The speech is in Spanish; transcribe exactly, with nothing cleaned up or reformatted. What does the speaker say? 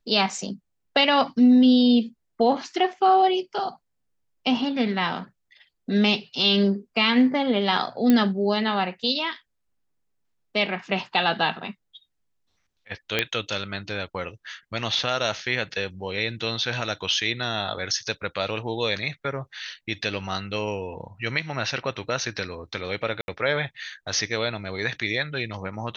y así. Pero mi postre favorito es el helado. Me encanta el helado. Una buena barquilla te refresca la tarde. Estoy totalmente de acuerdo. Bueno, Sara, fíjate, voy entonces a la cocina a ver si te preparo el jugo de níspero y te lo mando. Yo mismo me acerco a tu casa y te lo, te lo doy para que lo pruebes. Así que bueno, me voy despidiendo y nos vemos